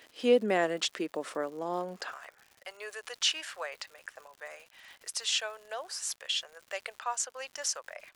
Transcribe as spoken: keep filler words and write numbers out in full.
He had managed people for a long time, and knew that the chief way to make them obey is to show no suspicion that they can possibly disobey.